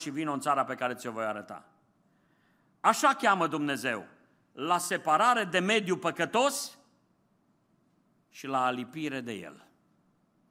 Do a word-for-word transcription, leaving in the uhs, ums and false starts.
și vino în țara pe care ți-o voi arăta. Așa cheamă Dumnezeu, la separare de mediul păcătos și la alipire de el.